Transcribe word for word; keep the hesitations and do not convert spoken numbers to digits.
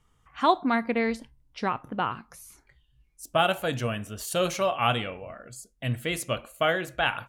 Help marketers drop the box. Spotify joins the social audio wars, and Facebook fires back